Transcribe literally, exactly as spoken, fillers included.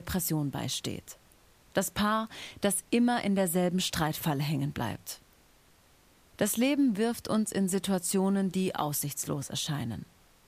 Depression beisteht. Das Paar, das immer in derselben Streitfalle hängen bleibt. Das Leben wirft uns in Situationen, die aussichtslos erscheinen.